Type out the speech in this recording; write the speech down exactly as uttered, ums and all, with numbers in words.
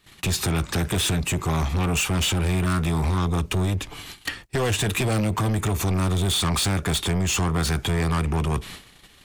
Tisztelettel köszöntjük a Marosvásárhelyi Rádió hallgatóit. Jó estét kívánok, a mikrofonnál az Összhang szerkesztő műsorvezetője, Nagy Bodor.